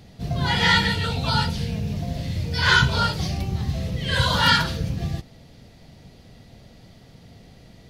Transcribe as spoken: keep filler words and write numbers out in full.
Wala nang lungkot, takot, luha.